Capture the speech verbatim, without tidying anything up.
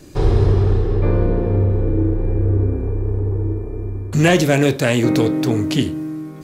negyvenöten jutottunk ki.